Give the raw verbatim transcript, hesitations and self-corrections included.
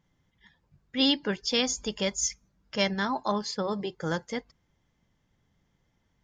Pre-purchased tickets can now also be collected.